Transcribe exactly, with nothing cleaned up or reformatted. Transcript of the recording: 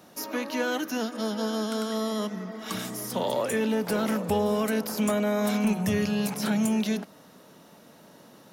بگردم سائل در بارت منم، دل تنگ